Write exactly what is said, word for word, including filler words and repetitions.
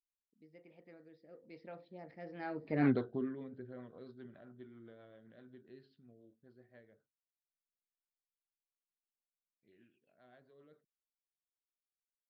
بالذات الحته اللي بيسرقوا بيسرقوا فيها الخزنه والكلام ده كله، انت فاهم القصد، من قلب ال- من قلب الاسم وكذا حاجه. ال- عايز اقول لك